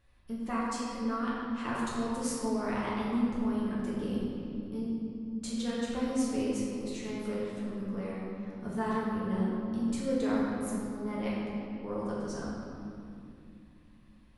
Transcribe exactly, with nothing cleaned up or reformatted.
In fact, you could not have told the score at any point of the game, and to judge by his face, he was translated from the glare of that arena into a dark and sympathetic world of his own.